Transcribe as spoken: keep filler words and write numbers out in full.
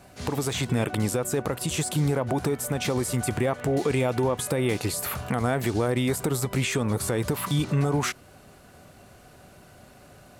Правозащитная организация практически не работает с начала сентября по ряду обстоятельств. Она ввела реестр запрещенных сайтов и нарушений.